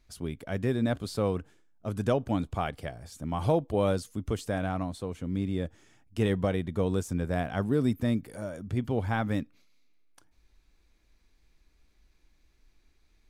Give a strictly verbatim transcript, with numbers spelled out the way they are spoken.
last week, I did an episode of the Dope Ones podcast. And my hope was if we push that out on social media, get everybody to go listen to that. I really think uh, people haven't